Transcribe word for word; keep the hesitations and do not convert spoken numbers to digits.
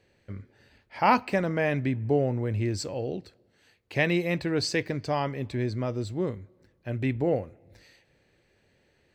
How can a man be born when he is old? Can he enter a second time into his mother's womb and be born?